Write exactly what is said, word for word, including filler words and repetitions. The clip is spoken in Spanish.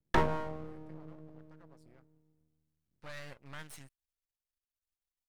Este valor con esta capacidad. Pues, man, sin